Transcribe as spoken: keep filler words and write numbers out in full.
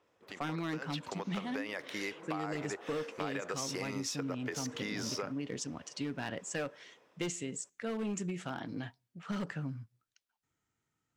far more incompetent man. So your latest book is called Why Do So Many Incompetent Men Become Leaders and What to Do About It. So this is going to be fun. Welcome.